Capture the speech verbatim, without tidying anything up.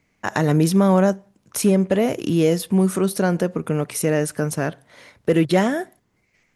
a, a la misma hora siempre y es muy frustrante porque uno quisiera descansar, pero ya